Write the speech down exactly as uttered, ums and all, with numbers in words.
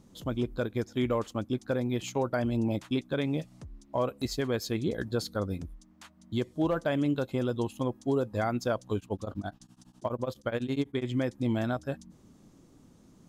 उसमें क्लिक करके three dots में क्लिक करेंगे, शो टाइमिंग में क्लिक करेंगे और इसे वैसे ही एडजस्ट कर देंगे। ये पूरा टाइमिंग का खेल है दोस्तों, तो पूरे ध्यान से आपको इसको करना है और बस पहले ही पेज में इतनी मेहनत है।